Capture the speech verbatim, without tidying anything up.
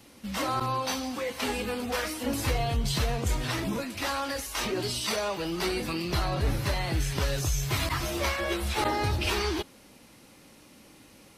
Gone with even worse intentions. We're gonna steal the show and leave them all defenseless.